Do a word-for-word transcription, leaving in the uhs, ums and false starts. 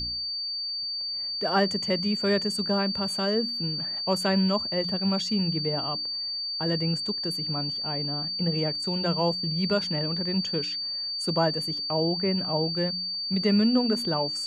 Der alte Teddy feuerte sogar ein paar Salven aus seinem noch älteren Maschinengewehr ab. Allerdings duckte sich manch einer, in Reaktion darauf lieber schnell unter den Tisch, sobald er sich Auge in Auge mit der Mündung des Laufs